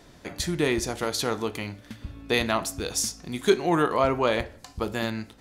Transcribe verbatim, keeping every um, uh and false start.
Like two days after I started looking, they announced this. And you couldn't order it right away, but then